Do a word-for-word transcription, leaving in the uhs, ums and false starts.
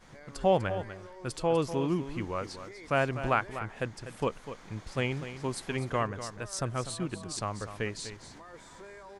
A tall man, as tall as the loop he was, clad in black from head to foot, in plain, close-fitting garments that somehow suited the somber face.